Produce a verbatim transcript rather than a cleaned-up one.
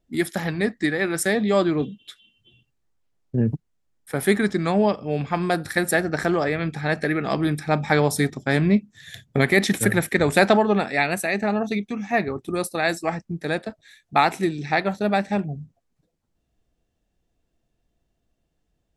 يفتح النت يلاقي الرسائل يقعد يرد. مم. ففكره ان هو هو محمد خالد ساعتها دخله ايام امتحانات تقريبا او قبل الامتحانات بحاجه بسيطه، فاهمني؟ فما كانتش الفكره في كده. وساعتها برضه انا يعني انا ساعتها انا رحت جبت له الحاجه، قلت له يا اسطى انا عايز واحد اتنين تلاته، بعت لي الحاجه رحت انا بعتها لهم.